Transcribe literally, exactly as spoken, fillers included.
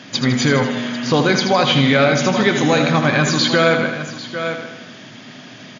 To me too. So thanks for watching, you guys. Don't forget to like, comment, and subscribe.